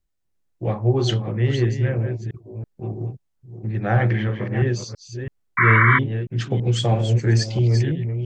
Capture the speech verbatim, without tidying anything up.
o arroz japonês, né? O, o, o vinagre japonês. E aí a gente compra um salmão fresquinho ali.